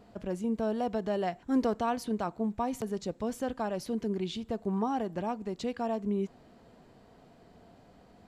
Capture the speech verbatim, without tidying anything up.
prezintă lebedele. În total sunt acum paisprezece păsări care sunt îngrijite cu mare drag de cei care administrează